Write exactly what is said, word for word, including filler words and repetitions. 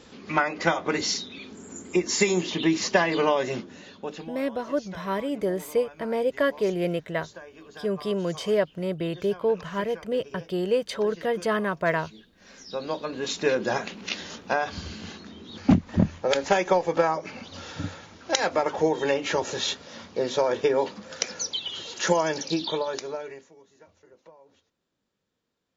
manka, but it's it seems to be stabilizing. मैं बहुत भारी दिल से अमेरिका के लिए निकला क्योंकि मुझे अपने बेटे को भारत में अकेले छोड़कर जाना पड़ा। So I'm not going to disturb that. Uh, I'm going to take off about yeah, about a quarter of an inch off this inside heel. Try and equalise the loading forces up through the bulbs.